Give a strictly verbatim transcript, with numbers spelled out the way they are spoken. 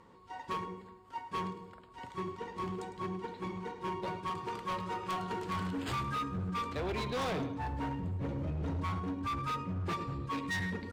Hey, what are you doing?